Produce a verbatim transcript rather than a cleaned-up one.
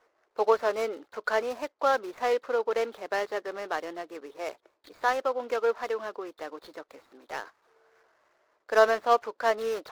보고서는 북한이 핵과 미사일 프로그램 개발 자금을 마련하기 위해 사이버 공격을 활용하고 있다고 지적했습니다. 그러면서 북한이